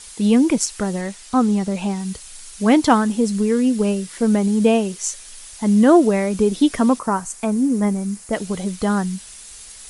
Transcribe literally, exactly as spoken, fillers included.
The youngest brother, on the other hand, went on his weary way for many days, and nowhere did he come across any linen that would have done.